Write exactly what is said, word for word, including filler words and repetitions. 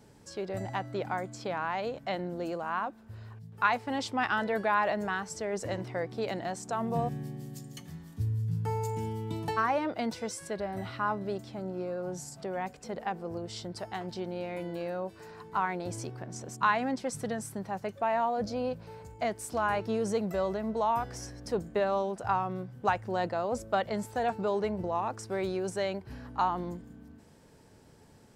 Student at the R T I in Lee Lab. I finished my undergrad and master's in Turkey in Istanbul. I am interested in how we can use directed evolution to engineer new R N A sequences. I am interested in synthetic biology. It's like using building blocks to build um, like Legos, but instead of building blocks, we're using um,